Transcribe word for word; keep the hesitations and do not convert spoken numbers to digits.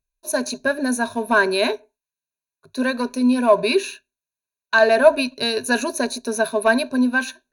narzuca ci pewne zachowanie, którego ty nie robisz, ale robi, y, zarzuca ci to zachowanie, ponieważ